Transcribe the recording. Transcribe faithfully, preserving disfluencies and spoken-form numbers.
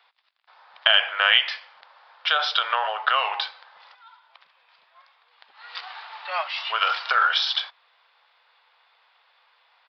At night? Just a normal goat. Oh, shit. With a thirst.